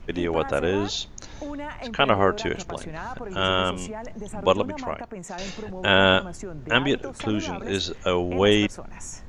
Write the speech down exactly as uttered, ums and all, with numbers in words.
idea what that is. It's kind of hard to explain, um, but let me try. Uh, ambient occlusion is a way